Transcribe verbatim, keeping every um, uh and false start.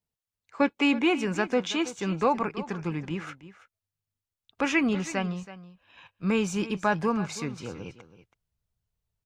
Хоть ты и беден, зато честен, добр и трудолюбив. Поженились они. Мэйзи и по дому все делает.